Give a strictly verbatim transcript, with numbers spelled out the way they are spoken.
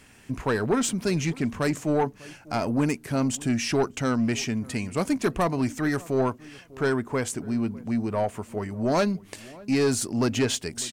prayer. What are some things you can pray for uh, when it comes to short-term mission teams? Well, I think there are probably three or four prayer requests that we would we would offer for you. One is logistics.